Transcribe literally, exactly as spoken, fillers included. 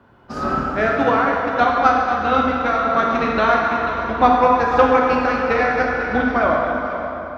é, do ar, que dá uma dinâmica, uma agilidade, uma proteção para quem está em terra muito maior.